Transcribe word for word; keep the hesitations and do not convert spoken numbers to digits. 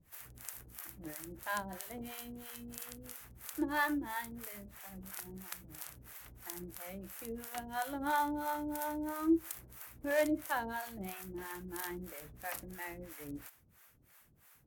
mentale, my mind is alone. Can take you along. Pretty darling, my mind is pretty merry.